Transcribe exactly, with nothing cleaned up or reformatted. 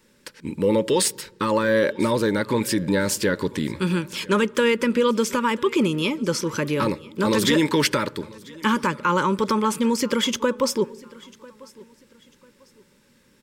monopost, ale naozaj na konci dňa ste ako tým. Uh-huh. No veď to je, ten pilot dostáva aj pokyny, nie? Do slúchadiel. Áno, no, áno takže... s výnimkou štartu. Aha tak, ale on potom vlastne musí trošičku aj poslu...